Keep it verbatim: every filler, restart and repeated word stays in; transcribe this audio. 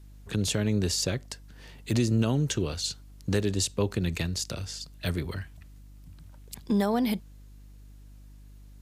concerning this sect, it is known to us that it is spoken against us everywhere. No one had